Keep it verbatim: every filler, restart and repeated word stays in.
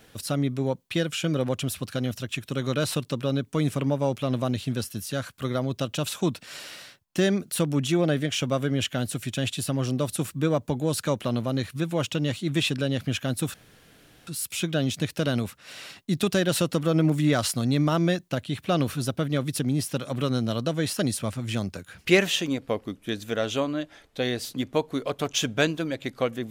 Owcami było pierwszym roboczym spotkaniem, w trakcie którego resort obrony poinformował o planowanych inwestycjach programu Tarcza Wschód. Tym, co budziło największe obawy mieszkańców i części samorządowców, była pogłoska o planowanych wywłaszczeniach i wysiedleniach mieszkańców z przygranicznych terenów. I tutaj resort obrony mówi jasno, nie mamy takich planów, zapewniał wiceminister obrony narodowej Stanisław Wziątek. Pierwszy niepokój, który jest wyrażony, to jest niepokój o to, czy będą jakiekolwiek